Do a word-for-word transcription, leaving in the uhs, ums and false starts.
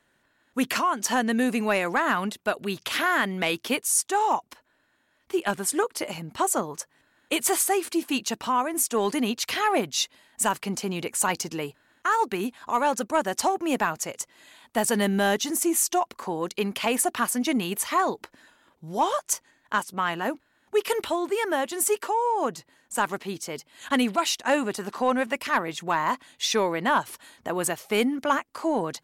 We can't turn the moving way around, but we can make it stop. The others looked at him, puzzled. It's a safety feature Pa installed in each carriage, Zav continued excitedly. Albie, our elder brother, told me about it. There's an emergency stop cord in case a passenger needs help. What? Asked Milo. We can pull the emergency cord, Zav repeated, and he rushed over to the corner of the carriage where, sure enough, there was a thin black cord